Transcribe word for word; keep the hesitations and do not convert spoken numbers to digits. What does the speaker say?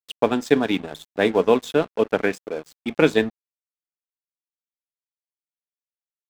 poden ser marines, d'aigua dolça o terrestres, i presenten